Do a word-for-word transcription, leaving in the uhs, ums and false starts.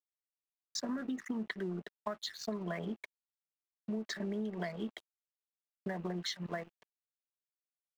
Some of these include Hutchinson Lake, Moottanee Lake, and Ablation Lake.